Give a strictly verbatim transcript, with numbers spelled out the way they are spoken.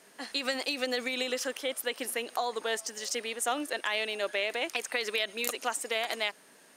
Even even the really little kids, they can sing all the words to the Justin Bieber songs, and I only know Baby. It's crazy. We had music class today, and they